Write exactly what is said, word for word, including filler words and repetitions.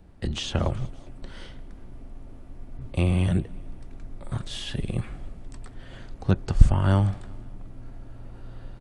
So, and let's see, click the file.